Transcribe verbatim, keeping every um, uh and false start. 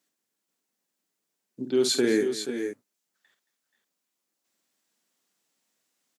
Yo sé, yo sé.